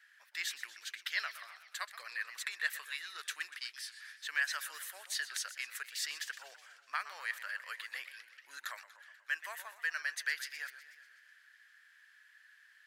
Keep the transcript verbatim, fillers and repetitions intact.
Om det, som du måske kender fra Top Gun, eller måske endda fra Riget og Twin Peaks, som altså har fået fortsættelser inden for de seneste par år, mange år efter at originalen udkom. Men hvorfor vender man tilbage til de her